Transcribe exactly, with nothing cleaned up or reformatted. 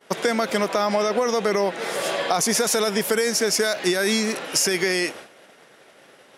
Los temas que no estábamos de acuerdo, pero así se hacen las diferencias y ahí se